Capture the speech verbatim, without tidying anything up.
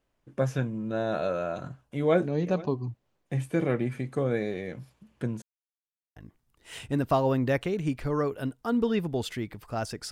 No pasa nada. Igual No, yo tampoco. es terrorífico de pensar. In the following decade, he co-wrote an unbelievable streak of classics